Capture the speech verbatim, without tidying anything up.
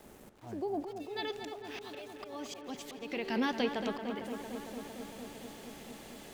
午後ごじになると少し落ち着いてくるかなといったところです。